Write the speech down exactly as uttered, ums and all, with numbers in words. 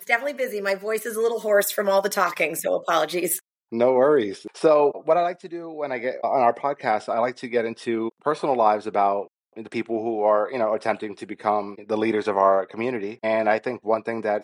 It's definitely busy. My voice is a little hoarse from all the talking, so apologies. No worries. So what I like to do when I get on our podcast, I like to get into personal lives about the people who are, you know, attempting to become the leaders of our community. And I think one thing that